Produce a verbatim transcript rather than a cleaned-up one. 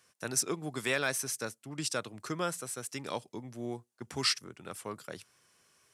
dann ist irgendwo gewährleistet, dass du dich darum kümmerst, dass das Ding auch irgendwo gepusht wird und erfolgreich.